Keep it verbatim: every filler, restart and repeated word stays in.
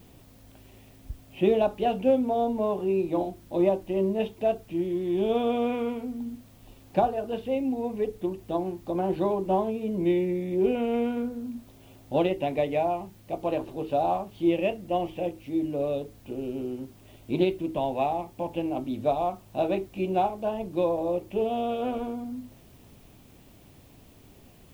C'est la pièce de Montmorillon, où y a une statue, qu'a l'air de s'émouver tout le temps, comme un jour dans une mue. On est un gaillard, qui a pas l'air froussard, s'irrête dans sa culotte. Il est tout en var, porte un habit var, avec une ardingote.